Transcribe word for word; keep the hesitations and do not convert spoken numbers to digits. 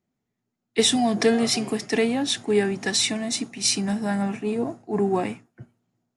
Es un hotel de cinco estrellas, cuyas habitaciones y piscinas dan al río Uruguay.